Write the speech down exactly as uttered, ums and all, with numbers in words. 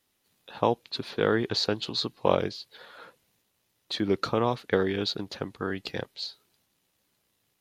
Help to ferry essential supplies to the cut-off areas and temporary camps.